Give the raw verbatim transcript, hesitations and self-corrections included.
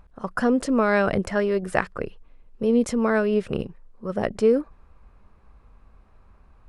I'll come tomorrow and tell you exactly. Maybe tomorrow evening. Will that do?